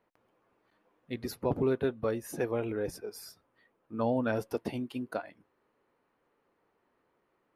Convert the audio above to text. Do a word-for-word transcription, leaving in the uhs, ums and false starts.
It is populated by several races, known as the Thinking Kind.